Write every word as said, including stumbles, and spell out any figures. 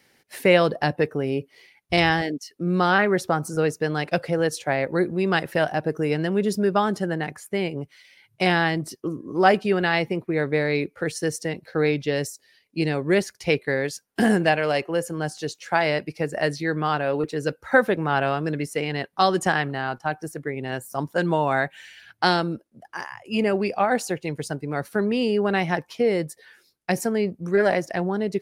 failed epically. And my response has always been like, okay, let's try it. We're, we might fail epically. And then we just move on to the next thing. And like you and I, I think we are very persistent, courageous, you know, risk takers that are like, listen, let's just try it, because as your motto, which is a perfect motto, I'm going to be saying it all the time now, talk to Sabrina, something more. Um, I, you know, we are searching for something more. For me, when I had kids, I suddenly realized I wanted to